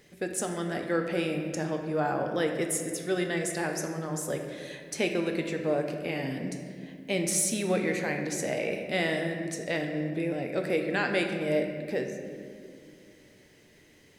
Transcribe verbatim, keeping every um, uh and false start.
if it's someone that you're paying to help you out, like it's it's really nice to have someone else like take a look at your book and and see what you're trying to say and and be like, okay, you're not making it because